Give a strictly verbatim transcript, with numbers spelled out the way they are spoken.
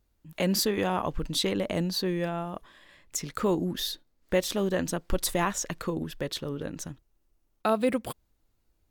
ansøgere og potentielle ansøgere til K U's bacheloruddannelser på tværs af K U's bacheloruddannelser. Og vil du